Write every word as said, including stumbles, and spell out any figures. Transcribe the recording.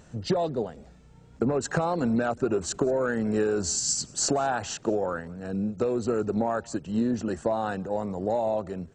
juggling. The most common method of scoring is slash scoring, and those are the marks that you usually find on the log. And